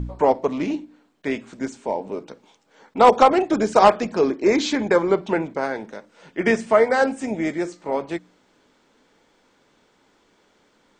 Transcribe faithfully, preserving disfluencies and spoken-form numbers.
properly take this forward. Now coming to this article, Asian Development Bank, it is financing various projects